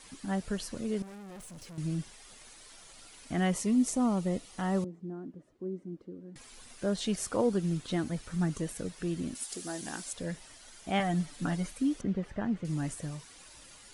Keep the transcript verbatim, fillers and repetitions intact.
I persuaded her to listen to me, and I soon saw that I was not displeasing to her, though she scolded me gently for my disobedience to my master, and my deceit in disguising myself.